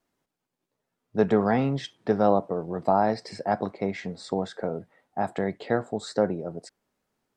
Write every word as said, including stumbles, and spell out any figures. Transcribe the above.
The deranged developer revised his application's source code after a careful study of its